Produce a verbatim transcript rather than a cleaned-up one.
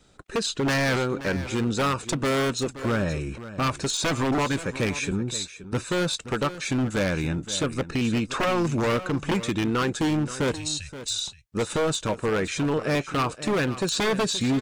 piston-aero engines after Birds of Prey. After several modifications, the first production variants of the P V twelve were completed in nineteen thirty-six. The first operational aircraft to enter service used